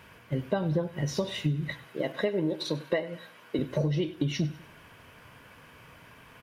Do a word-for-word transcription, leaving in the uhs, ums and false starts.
Elle parvient à s'enfuir et à prévenir son père, et le projet échoue.